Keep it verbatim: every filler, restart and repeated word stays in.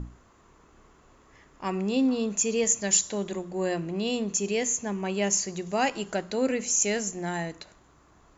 А мне не интересно, что другое, мне интересна моя судьба и который все знают.